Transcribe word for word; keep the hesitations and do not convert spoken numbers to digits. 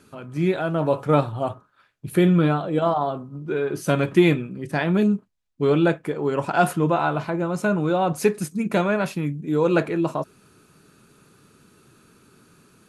دي انا بكرهها. الفيلم يق- يقعد سنتين يتعمل، ويقول لك ويروح قافله بقى على حاجه مثلا، ويقعد ست سنين كمان عشان يقول لك ايه اللي حصل.